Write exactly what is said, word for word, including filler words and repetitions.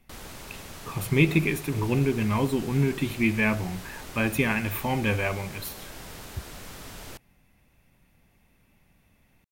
Kosmetik ist im Grunde genauso unnötig wie Werbung, weil sie ja eine Form der Werbung ist.